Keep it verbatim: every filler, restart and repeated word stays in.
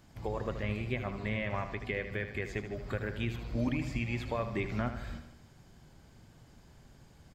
और बताएंगे कि हमने वहाँ पे कैब वैब कैसे बुक कर रखी। इस पूरी सीरीज़ को आप देखना।